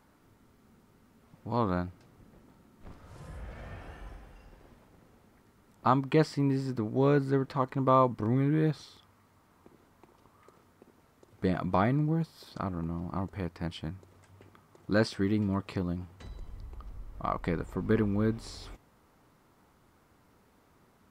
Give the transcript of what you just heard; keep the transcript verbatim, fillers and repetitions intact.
Well then. I'm guessing this is the woods they were talking about. Bruinworth? Bineworth? I don't know. I don't pay attention. Less reading, more killing. Okay, the Forbidden Woods.